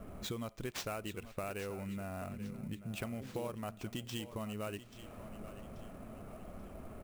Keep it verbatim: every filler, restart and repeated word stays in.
sono attrezzati per fare un, diciamo, un format T G con i vari